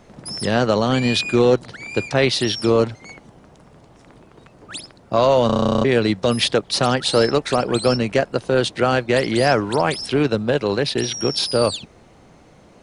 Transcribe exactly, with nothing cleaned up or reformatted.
Yeah, the line is good, the pace is good. Oh, really bunched up tight, so it looks like we're going to get the first drive gate. Yeah, right through the middle. This is good stuff.